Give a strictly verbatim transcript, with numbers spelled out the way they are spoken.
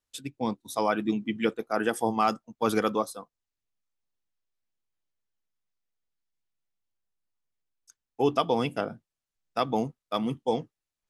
de quanto o salário de um bibliotecário já formado com pós-graduação? Pô, tá bom, hein, cara? Tá bom, tá muito bom.